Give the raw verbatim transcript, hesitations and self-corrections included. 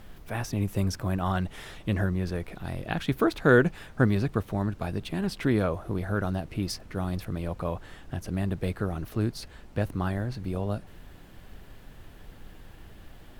fascinating things going on in her music. I actually first heard her music performed by the Janus Trio, who we heard on that piece, Drawings from Ayoko. That's Amanda Baker on flutes, Beth Myers, viola,